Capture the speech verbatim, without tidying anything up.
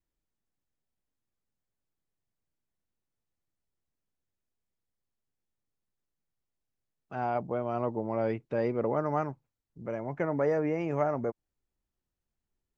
Ah, pues, mano, como la viste ahí. Pero bueno, mano, esperemos que nos vaya bien y bueno, nos vemos.